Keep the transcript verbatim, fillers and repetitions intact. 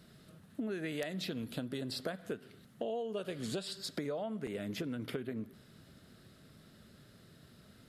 Only the engine can be inspected. All that exists beyond the engine, including